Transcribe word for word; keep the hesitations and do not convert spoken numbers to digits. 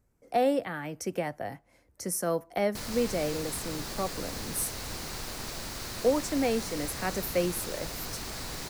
A I together to solve everyday listening problems. Automation has had a facelift.